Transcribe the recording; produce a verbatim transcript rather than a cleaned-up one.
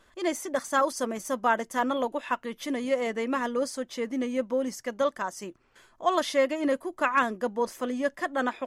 inay si dhaqsaa u samayso baadhitaano lagu xaqiijinayo eedeymaha loo soo jeedinayo booliiska dalkaasi oo la sheegay inay ku kacaan gaboodfaliyo ka dhana